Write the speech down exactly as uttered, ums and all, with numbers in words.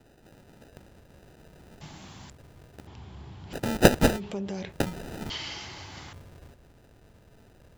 подарки